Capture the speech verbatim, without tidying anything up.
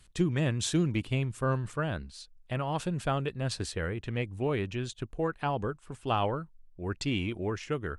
Two men soon became firm friends, and often found it necessary to make voyages to Port Albert for flour, or tea, or sugar.